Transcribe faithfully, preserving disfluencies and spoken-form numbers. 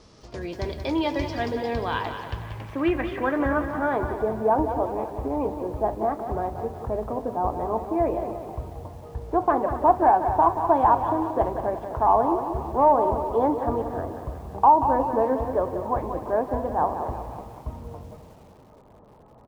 three than at any other time in their lives. So we have a short amount of time to give young children experiences that maximize this critical developmental period. You'll find a plethora of soft play options that encourage crawling, rolling, and tummy time, all gross motor skills important to growth and development.